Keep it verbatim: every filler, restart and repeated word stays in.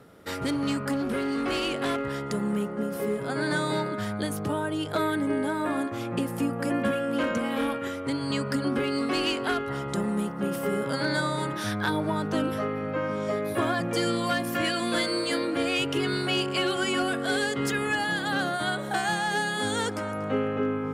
Then you can bring me up, don't make me feel alone. Let's party on and on. If you can bring me down, then you can bring me up, don't make me feel alone. I want them. What do I feel when you're making me ill? You're a drug.